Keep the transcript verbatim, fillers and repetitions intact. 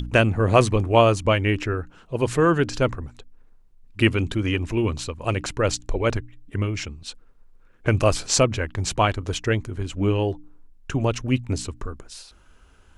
Then her husband was, by nature, of a fervid temperament, given to the influence of unexpressed poetic emotions, and thus subject, in spite of the strength of his will, to much weakness of purpose.